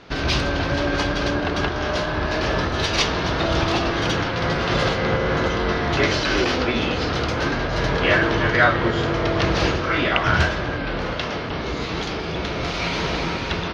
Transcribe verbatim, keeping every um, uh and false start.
keskel viis, järgmine peatus Riiamäe.